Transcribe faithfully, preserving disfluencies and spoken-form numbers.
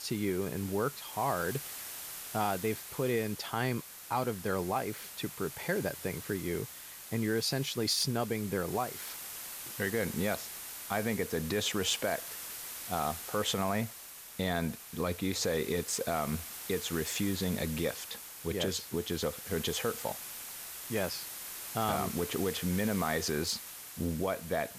to you and worked hard. Uh, they've put in time out of their life to prepare that thing for you, and you're essentially snubbing their life. Very good. Yes. I think it's a disrespect, uh, personally. And like you say, it's um, it's refusing a gift, which yes. is which is a, which is hurtful. Yes. Um, um, which which minimizes what that